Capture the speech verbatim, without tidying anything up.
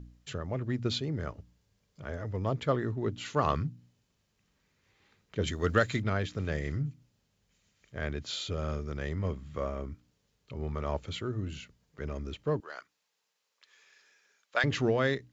I want to read this email. I, I will not tell you who it's from, because you would recognize the name, and it's uh, the name of uh, a woman officer who's been on this program. Thanks, Roy.